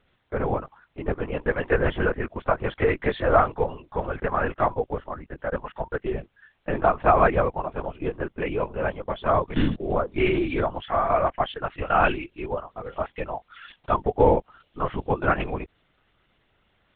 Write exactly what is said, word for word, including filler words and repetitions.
pero bueno, independientemente de eso y las circunstancias que, que se dan con, con el tema del campo, pues bueno, intentaremos competir en, en Ganzaba. Ya lo conocemos bien del playoff del año pasado que se jugó allí, y llegamos a la fase nacional y, y bueno, la verdad es que no, tampoco nos supondrá ningún